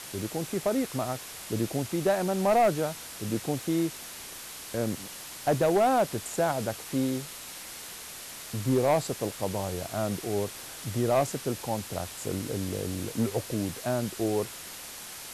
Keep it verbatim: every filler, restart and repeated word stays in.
بده يكون في فريق معك، بده يكون في دائما مراجع، بده يكون في أدوات تساعدك في دراسة القضايا and or دراسة الكونتراكتس العقود and or